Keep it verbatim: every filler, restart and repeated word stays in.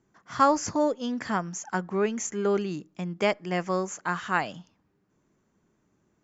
household incomes are growing slowly and debt levels are high